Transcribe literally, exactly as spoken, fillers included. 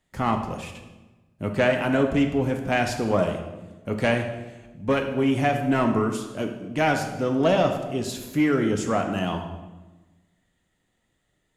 accomplished. Okay? I know people have passed away. Okay? But we have numbers. Uh, guys, the left is furious right now.